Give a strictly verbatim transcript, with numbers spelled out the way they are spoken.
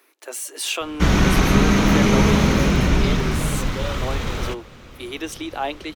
Das ist schon, also so ungefähr, glaube ich, wie jedes, äh, neu also wie jedes Lied eigentlich.